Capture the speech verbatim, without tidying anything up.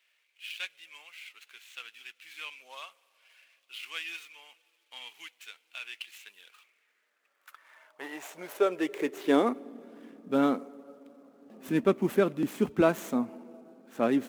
chaque dimanche, parce que ça va durer plusieurs mois, joyeusement en route avec le Seigneur. Oui, et si nous sommes des chrétiens, ben, ce n'est pas pour faire du surplace. Ça arrive